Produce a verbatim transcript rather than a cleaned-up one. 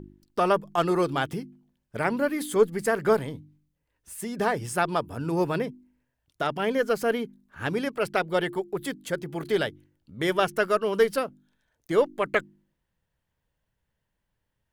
तलब अनुरोधमाथि राम्ररी सोचविचार गरेँ। सिधा हिसाबमा भन्नु हो भने तपाईँले जसरी हामीले प्रस्ताव गरेको उचित क्षतिपूर्तिलाई बेवास्ता गर्नुहुँदैछ त्यो पटक